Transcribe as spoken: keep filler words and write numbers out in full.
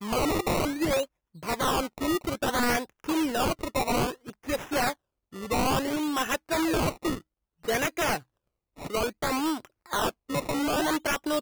मम कार्ये भवान् किं कृतवान् किं न कृतवान् इत्यस्य इदानीं महत्त्वं नास्ति। जनक, स्वल्पम् आत्मसम्मानं प्राप्नोतु।